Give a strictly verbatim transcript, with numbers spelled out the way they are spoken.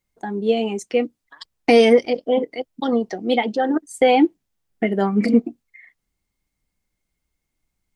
también, es que eh, eh, eh, es bonito. Mira, yo no sé, perdón.